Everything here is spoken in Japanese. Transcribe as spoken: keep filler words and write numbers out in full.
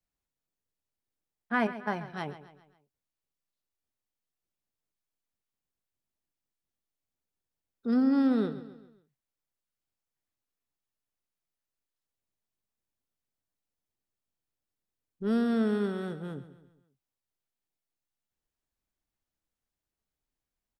はいはいはい。うーん。うんうんうんうん。